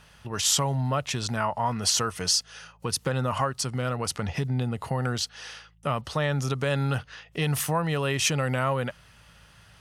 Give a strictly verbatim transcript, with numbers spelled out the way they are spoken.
where so much is now on the surface. What's been in the hearts of men or what's been hidden in the corners. Uh, plans that have been in formulation are now in